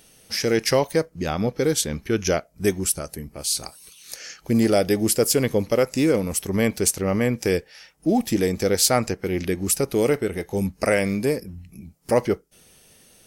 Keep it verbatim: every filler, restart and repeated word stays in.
conoscere ciò che abbiamo per esempio già degustato in passato. Quindi la degustazione comparativa è uno strumento estremamente utile e interessante per il degustatore, perché comprende proprio